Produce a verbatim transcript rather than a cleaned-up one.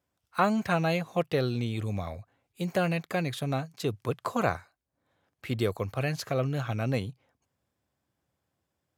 आं थानाय ह'टेलनि रुमाव इन्टारनेट कानेक्सनआ जोबोद खरा। भिडिअ' कनफारेन्स खालामनो हानानै